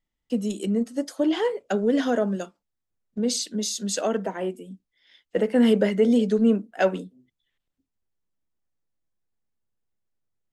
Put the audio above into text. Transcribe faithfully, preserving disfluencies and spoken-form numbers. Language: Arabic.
دي إن أنت تدخلها أولها رملة، مش مش مش أرض عادي، فده كان هيبهدل لي هدومي أوي.